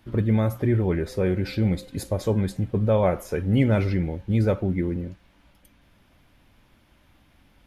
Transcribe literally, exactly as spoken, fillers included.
Вы продемонстрировали свою решимость и способность не поддаваться ни нажиму, ни запугиванию.